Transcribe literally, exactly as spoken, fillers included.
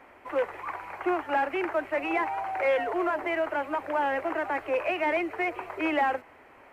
Chus Lardín conseguía el uno a cero tras una jugada de contraataque egarense y Lardín